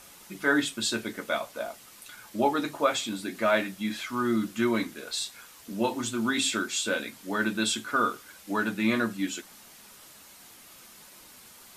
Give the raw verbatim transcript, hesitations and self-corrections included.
Be very specific about that. What were the questions that guided you through doing this? What was the research setting? Where did this occur? Where did the interviews occur?